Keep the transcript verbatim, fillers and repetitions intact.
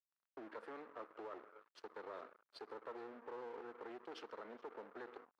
Ubicación actual, soterrada. Se trata de un pro, de proyecto de soterramiento completo.